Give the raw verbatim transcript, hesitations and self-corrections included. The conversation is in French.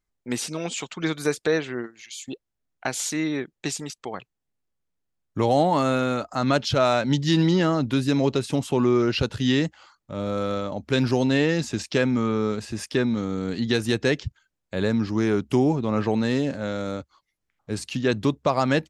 Mais sinon, sur tous les autres aspects, je, je suis assez pessimiste pour elle. Laurent, euh, un match à midi et demi, hein, deuxième rotation sur le Châtrier, euh, en pleine journée. C'est ce qu'aime euh, c'est ce qu'aime euh, Iga Swiatek. Elle aime jouer euh, tôt dans la journée. Euh, est-ce qu'il y a d'autres paramètres